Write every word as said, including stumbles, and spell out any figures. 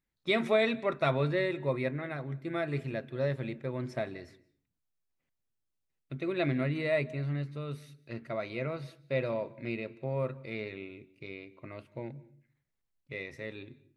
¿Quién fue el portavoz del gobierno en la última legislatura de Felipe González? No tengo la menor idea de quiénes son estos eh, caballeros, pero me iré por el que conozco, que es el